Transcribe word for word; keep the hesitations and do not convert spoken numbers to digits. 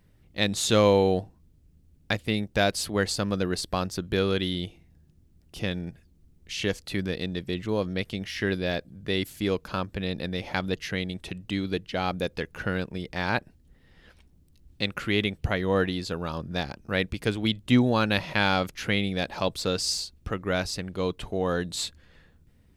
And so I think that's where some of the responsibility can shift to the individual of making sure that they feel competent and they have the training to do the job that they're currently at, and creating priorities around that, right? Because we do want to have training that helps us progress and go towards